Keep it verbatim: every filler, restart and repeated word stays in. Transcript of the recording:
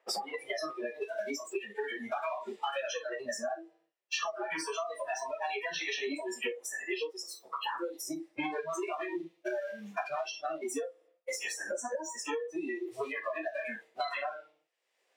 Son identification de laquelle dans la vie, son switch and je n'ai pas encore enterré dans la Ligue nationale. Je comprends que ce genre d'informations-là, à l'interne chez Chérie, on dit que vous savez des choses, c'est ça sur ton carnet, ici. Mais il m'a demandé quand même euh, à Clash dans les médias, est-ce que ça a sa place? Est-ce que vous voyez un problème avec un entraîneur